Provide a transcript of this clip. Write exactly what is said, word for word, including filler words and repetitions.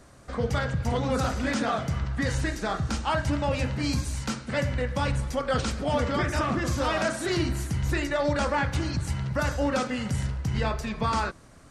Komet verursacht Lindern. Wir sind dann alte neue Beats. Trennen den Weizen von der Spreu. Seiner Seeds. Szene oder Rap Beats. Rap oder Beats. Ihr habt die Wahl.